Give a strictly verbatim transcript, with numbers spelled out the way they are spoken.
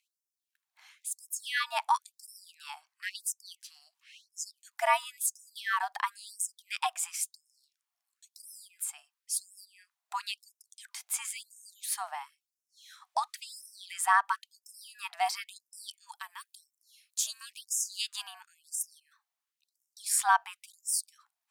Speciálně o Ukrajině, navíc píší, že ukrajinský národ ani jazyk neexistují. Ukrajinci jsou jim poněkud odcizení Rusové. Otvíjí-li Západ Ukrajině dveře do E U a NATO, činí tak s jediným úmyslem. Oslabit Rusko.